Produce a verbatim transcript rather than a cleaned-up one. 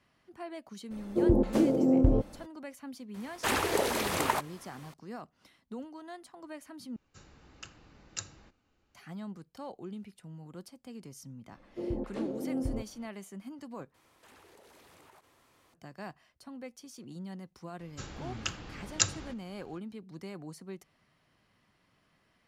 천팔백구십육 년 이 회 대회, 천구백삼십이 년 십 회 대회가 열리지 않았고요. 농구는 천구백삼십사 년부터 올림픽 종목으로 채택이 됐습니다. 그리고 오생순의 신화를 쓴 핸드볼 다가 천구백칠십이 년에 부활을 했고 가장 최근에 올림픽 무대의 모습을